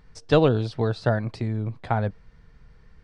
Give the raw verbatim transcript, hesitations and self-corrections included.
distillers were starting to kind of